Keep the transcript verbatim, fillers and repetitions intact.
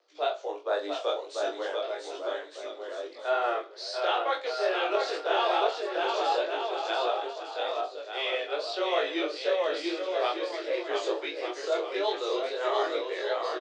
platforms by these fucking somewhere. Um, stop our competitors. Let's just bow out. Let's just bow out. And let's show our youth, show our youth proper behavior so we can build those in our army there.